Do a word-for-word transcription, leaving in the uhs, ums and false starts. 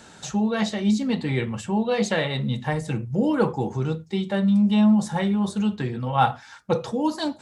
障害者いじめというよりも障害者に対する暴力を振るっていた人間を採用するというのは、まあ、当然